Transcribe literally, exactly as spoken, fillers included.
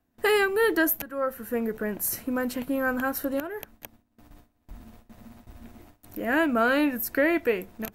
Hey, I'm gonna dust the door for fingerprints. You mind checking around the house for the owner? Yeah, I mind. It's creepy. No